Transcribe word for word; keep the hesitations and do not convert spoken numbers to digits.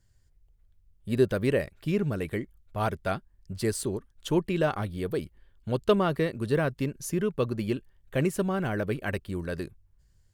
இது தவிர கீர் மலைகள், பார்தா, ஜெஸ்ஸோர், சோட்டிலா ஆகியவை மொத்தமாக குஜராத்தின் சிறு பகுதியில் கணிசமான அளவை அடக்கியுள்ளது.